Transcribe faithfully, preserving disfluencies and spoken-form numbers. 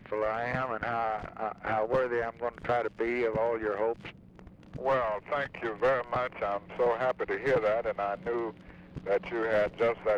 successful I am and how, how worthy I'm going to try to be of all your hopes. Well, thank you very much. I'm so happy to hear that, and I knew that you had just that